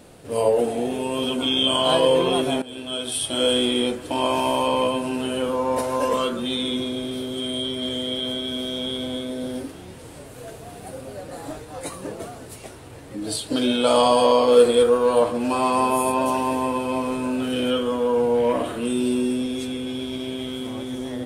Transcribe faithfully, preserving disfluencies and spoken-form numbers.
أعوذ بالله من الشيطان الرجيم بسم الله الرحمن